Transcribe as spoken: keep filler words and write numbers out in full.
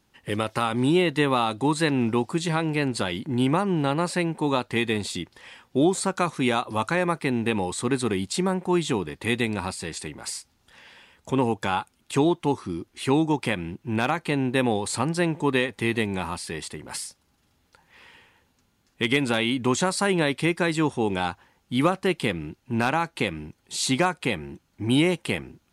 また三重では午前ろくじはん現在にまんななせんこが停電し、大阪府や和歌山県でもそれぞれいちまんこ以上で停電が発生しています。このほか京都府、兵庫県、奈良県でもさんぜんこで停電が発生しています。現在土砂災害警戒情報が岩手県、奈良県、滋賀県、三重県、